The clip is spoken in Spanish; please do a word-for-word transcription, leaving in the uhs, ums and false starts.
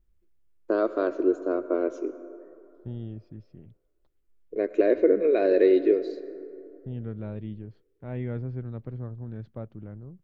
Estaba fácil, estaba fácil. Sí, sí, sí. La clave fueron los ladrillos. Y los ladrillos. Ahí vas a ser una persona con una espátula, ¿no?